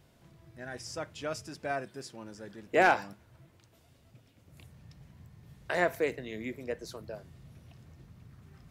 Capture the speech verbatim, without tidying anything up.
And I suck just as bad at this one as I did at the yeah. other one. I have faith in you. You can get this one done.